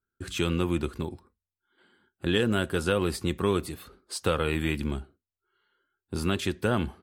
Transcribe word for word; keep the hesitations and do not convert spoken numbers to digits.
Облегченно выдохнул. Лена оказалась не против, старая ведьма. Значит, там,